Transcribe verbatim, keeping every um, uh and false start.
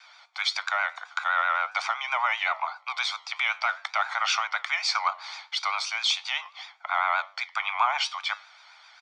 То есть такая, как э, дофаминовая яма. Ну, то есть вот тебе так, так хорошо и так весело, что на следующий день э, ты понимаешь, что у тебя